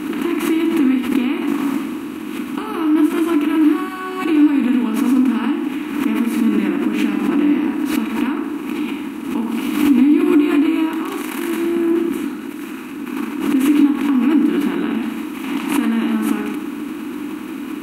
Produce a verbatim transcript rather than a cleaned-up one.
Tack så jättemycket. Ah, nästa sak är den här. Jag har ju det rosa sånt här. Jag får fundera på att köpa det svarta. Och nu gjorde jag det. Avslut. Det ser knappt använt ut heller. Sen är det en sak